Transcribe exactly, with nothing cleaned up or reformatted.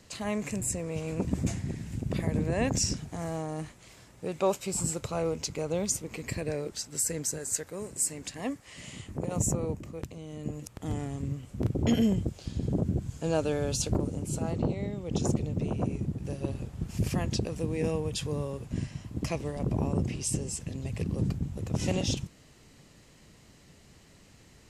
time-consuming part of it. Uh, we had both pieces of plywood together so we could cut out the same size circle at the same time. We also put in um, another circle inside here, which is going to be the front of the wheel, which will cover up all the pieces and make it look like a finished